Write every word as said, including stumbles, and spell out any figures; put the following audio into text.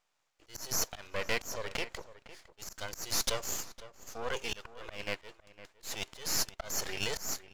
This is embedded circuit which consists of four electromagnetic switches as relays